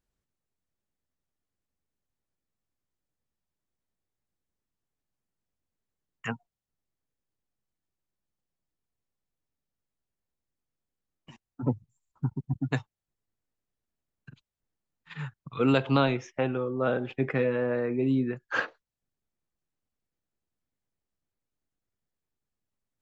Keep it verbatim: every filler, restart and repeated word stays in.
بقول لك نايس، حلو والله الفكرة جديدة.